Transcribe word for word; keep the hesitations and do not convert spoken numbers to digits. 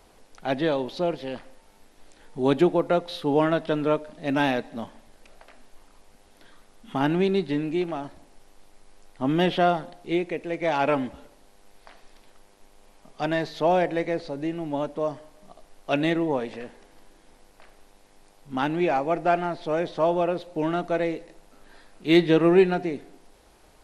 આજે અવસર છે વજુકોટક સુવર્ણચંદ્રક એનાયતનો. માનવીની જિંદગીમાં હંમેશા એક એટલે કે આરંભ અને સો એટલે કે સદીનું મહત્વ અનેરું હોય છે. માનવી આવરદાના સોએ સો વર્ષ પૂર્ણ કરે એ જરૂરી નથી,